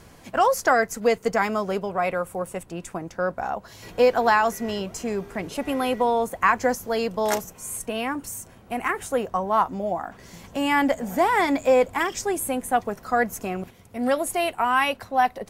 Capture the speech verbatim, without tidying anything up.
It all starts with the Dymo Label Writer four fifty Twin Turbo. It allows me to print shipping labels, address labels, stamps, and actually a lot more. And then it actually syncs up with CardScan. In real estate, I collect a